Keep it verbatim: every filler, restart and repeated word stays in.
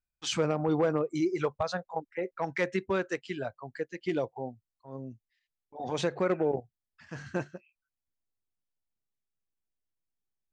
Suena muy bueno. ¿Y, y lo pasan con qué, con qué tipo de tequila? ¿Con qué tequila? ¿O con, con, con José Cuervo?